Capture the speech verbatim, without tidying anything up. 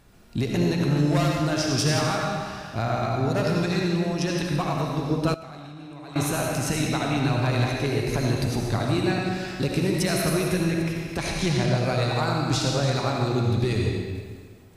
لأنك مواطنة شجاعة، ورغم أنه جاتك بعض الضغوطات على اليمين وعلى اليسار تسيب علينا وهي الحكاية تحلت تفك علينا، لكن أنت أصريت أنك تحكيها للرأي العام باش الرأي العام يرد باله.